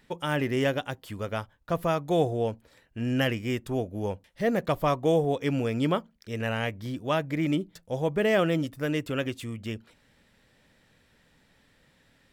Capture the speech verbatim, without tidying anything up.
arĩrĩaga akiugaga kaba ngohwo na rĩgĩtwo guo. Hena kaba ngohwo ĩmwe ng'ima ĩna rangi wa green, oho mbere yayo nĩ nyitithanĩtio na gĩcunjĩ